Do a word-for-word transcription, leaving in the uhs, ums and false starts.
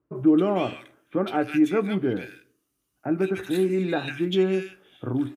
دلار چون عتیقه بوده. البته خیلی لهجه روسی